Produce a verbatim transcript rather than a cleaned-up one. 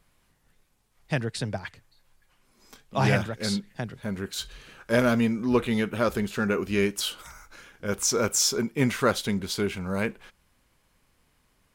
Hendrickson back. Oh, yeah, Hendricks. And Hendricks. Hendricks. And I mean, looking at how things turned out with Yates, that's that's an interesting decision, right?